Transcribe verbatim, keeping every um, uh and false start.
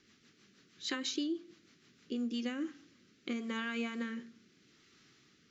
Shashi, Indira, and Narayana.